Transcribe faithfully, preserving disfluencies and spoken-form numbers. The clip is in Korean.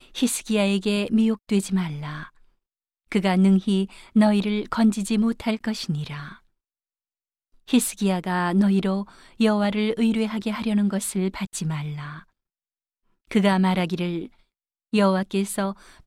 히스기야에게 미혹되지 말라. 그가 능히 너희를 건지지 못할 것이니라. 히스기야가 너희로 여호와를 의뢰하게 하려는 것을 받지 말라. 그가 말하기를 여호와께서